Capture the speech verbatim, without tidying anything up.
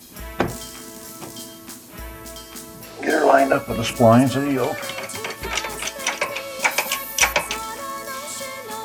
Get her lined up with the splines of the yoke.